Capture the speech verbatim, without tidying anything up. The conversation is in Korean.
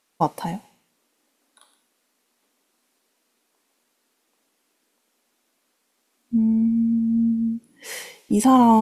같아요. 음, 이 사람